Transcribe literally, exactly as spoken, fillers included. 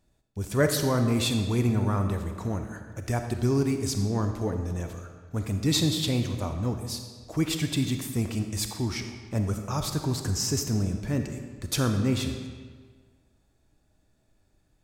With threats to our nation waiting around every corner, adaptability is more important than ever. When conditions change without notice, quick strategic thinking is crucial. And with obstacles consistently impending, determination